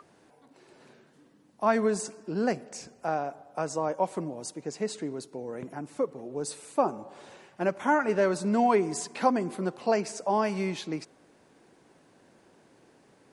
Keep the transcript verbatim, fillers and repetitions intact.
I was late, uh, as I often was, because history was boring and football was fun. And apparently there was noise coming from the place I usually